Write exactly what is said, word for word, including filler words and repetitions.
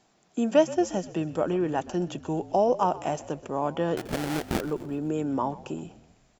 Investors have been broadly reluctant to go all out as the broader economic outlook remains murky